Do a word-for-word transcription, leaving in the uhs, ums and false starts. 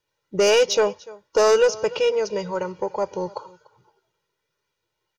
De hecho, todos los pequeños mejoran poco a poco.